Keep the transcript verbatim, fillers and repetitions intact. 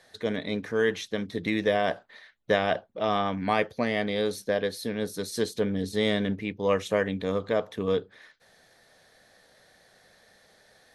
going to encourage them to do that. That um, my plan is that as soon as the system is in and people are starting to hook up to it,